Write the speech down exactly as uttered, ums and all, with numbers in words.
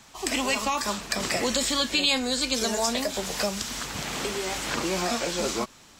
I'm gonna wake up come, come, come. with the Filipino music in the morning. Yeah. Yeah.